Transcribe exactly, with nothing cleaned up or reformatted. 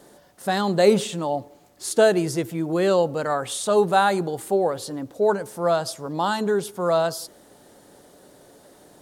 foundational studies, if you will, but are so valuable for us and important for us, reminders for us